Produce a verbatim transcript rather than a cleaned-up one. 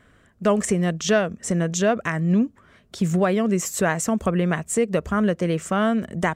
Donc, c'est notre job. C'est notre job à nous qui voyons des situations problématiques, de prendre le téléphone,